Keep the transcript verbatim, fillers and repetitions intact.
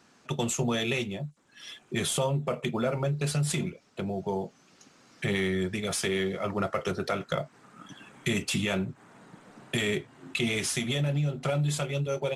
consumo de leña eh, son particularmente sensibles. Temuco, eh, dígase algunas partes de Talca, eh, Chillán, eh, que si bien han ido entrando y saliendo de cuarentena,